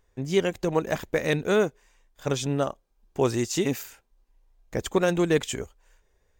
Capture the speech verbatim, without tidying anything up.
ديريكتومون الاخ بي ان او خرج لنا بوزيتيف كتكون عنده ليكتور.